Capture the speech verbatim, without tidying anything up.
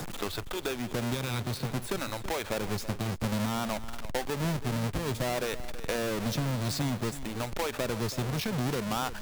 Se tu devi cambiare la Costituzione non puoi fare questi colpi di mano, o comunque non puoi fare, eh, diciamo così, questi, non puoi fare queste procedure, ma